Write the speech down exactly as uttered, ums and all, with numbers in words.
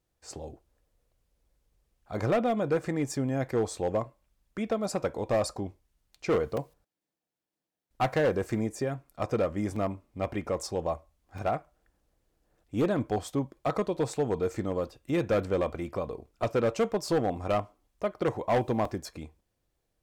slov. Ak hľadáme definíciu nejakého slova, pýtame sa tak otázku, čo je to? Aká je definícia, a teda význam napríklad slova hra? Jeden postup, ako toto slovo definovať, je dať veľa príkladov. A teda čo pod slovom hra, tak trochu automaticky